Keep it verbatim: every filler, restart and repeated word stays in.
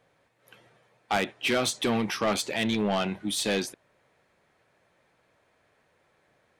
I just don't trust anyone who says